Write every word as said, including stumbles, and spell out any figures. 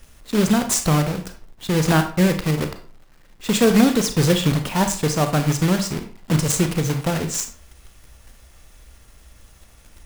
She was not startled. She was not irritated. She showed no disposition to cast herself on his mercy and to seek his advice.